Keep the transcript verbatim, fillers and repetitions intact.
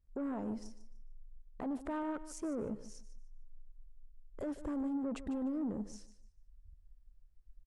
Rise, and if thou art serious, if thy language be an illness,